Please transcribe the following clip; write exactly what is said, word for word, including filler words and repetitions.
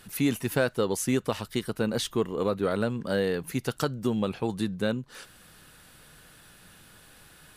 في التفاتة بسيطة حقيقة، أشكر راديو علم، في تقدم ملحوظ جدا